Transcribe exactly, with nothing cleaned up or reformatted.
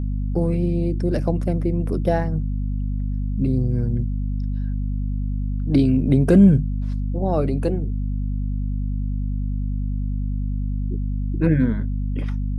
tôi tôi lại không xem phim cổ trang. Điền Điền Điền Kinh, đúng rồi, Điền Kinh. Ừ.